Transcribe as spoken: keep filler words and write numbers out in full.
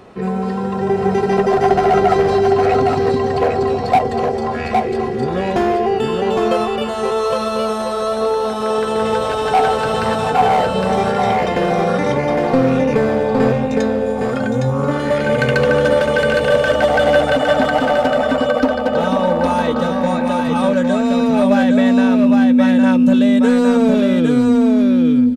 ทะเลเด้อ